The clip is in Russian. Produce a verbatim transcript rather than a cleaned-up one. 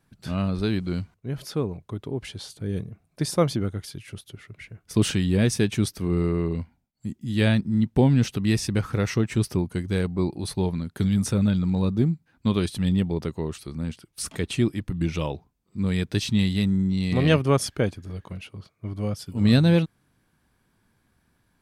А, завидую. Я в целом, какое-то общее состояние. Ты сам себя как себя чувствуешь вообще? Слушай, я себя чувствую... Я не помню, чтобы я себя хорошо чувствовал, когда я был условно конвенционально молодым. Ну, то есть у меня не было такого, что, знаешь, вскочил и побежал. Но я, точнее, я не... У меня в двадцать пять это закончилось. В двадцать. У меня, наверное...